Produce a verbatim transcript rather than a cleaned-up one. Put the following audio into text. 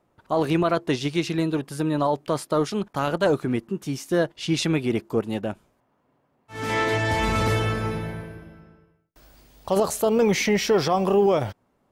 Ал ғимаратты жекешелендіру тізімінен алып тастау үшін тағы да үкіметтің тиісті шешімі керек көрінеді. Қазақстанның үшінші жаңғыруы.